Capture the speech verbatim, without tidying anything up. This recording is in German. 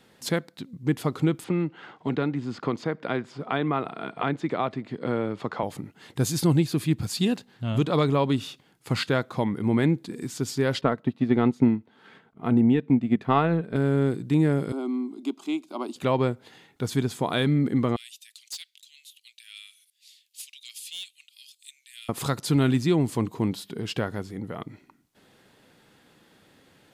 Konzept mit verknüpfen und dann dieses Konzept als einmal einzigartig äh, verkaufen. Das ist noch nicht so viel passiert, ja. wird aber, glaube ich, verstärkt kommen. Im Moment ist es sehr stark durch diese ganzen animierten Digital-Dinge äh, ähm, geprägt, aber ich glaube, dass wir das vor allem im Bereich der Konzeptkunst und der Fotografie und auch in der Fraktionalisierung von Kunst äh, stärker sehen werden.